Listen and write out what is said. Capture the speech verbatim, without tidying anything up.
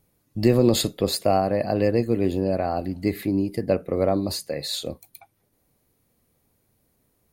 Devono sottostare alle regole generali definite dal programma stesso.